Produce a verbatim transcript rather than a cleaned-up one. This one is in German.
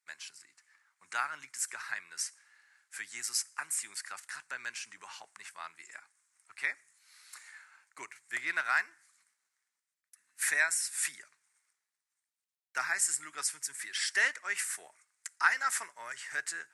Menschen sieht. Und darin liegt das Geheimnis für Jesus Anziehungskraft, gerade bei Menschen, die überhaupt nicht waren wie er. Okay? Gut, wir gehen da rein. Vers vier. Da heißt es in Lukas fünfzehn vier, stellt euch vor, einer von euch hätte